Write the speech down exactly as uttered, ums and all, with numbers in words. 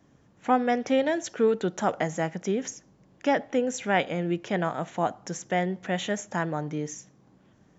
from maintenance crew to top executives get things right and we cannot afford to spend precious time on this